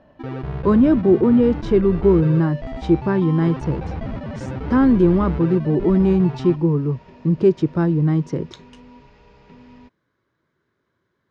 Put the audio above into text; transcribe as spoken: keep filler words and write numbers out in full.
Onye bụ onye chelu goolu na Chippa United? Stanley Nwabali bụ onye nche goolu nke Chippa United.